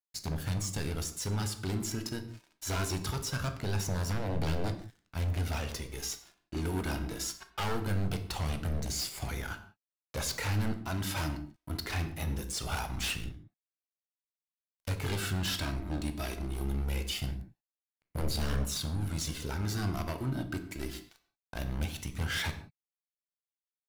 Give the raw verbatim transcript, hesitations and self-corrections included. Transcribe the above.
aus dem Fenster ihres Zimmers blinzelte, sah sie trotz herabgelassener Sonnenblende ein gewaltiges, loderndes, augenbetäubendes Feuer, das keinen Anfang und kein Ende zu haben schien. Ergriffen standen die beiden jungen Mädchen und sahen zu, wie sich langsam, aber unerbittlich ein mächtiger Schatten